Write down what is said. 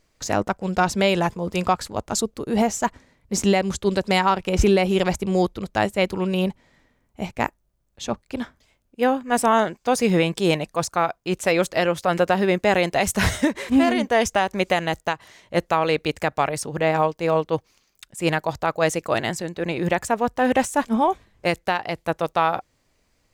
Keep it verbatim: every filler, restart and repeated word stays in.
kun taas meillä, että me oltiin kaksi vuotta asuttu yhdessä, niin silleen musta tuntuu, että meidän arki ei silleen hirveästi muuttunut tai se ei tullut niin ehkä shokkina. Joo, mä saan tosi hyvin kiinni, koska itse just edustan tätä hyvin perinteistä, mm. perinteistä että miten, että, että oli pitkä parisuhde ja oltiin oltu siinä kohtaa, kun esikoinen syntyi, niin yhdeksän vuotta yhdessä. Oho. Että, että tota,